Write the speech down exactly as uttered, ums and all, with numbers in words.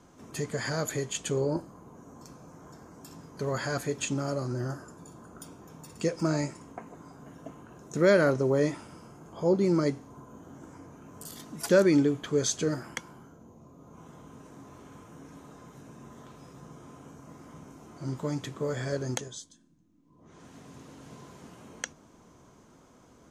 take a half hitch tool, throw a half hitch knot on there, get my thread out of the way, holding my dubbing loop twister, I'm going to go ahead and just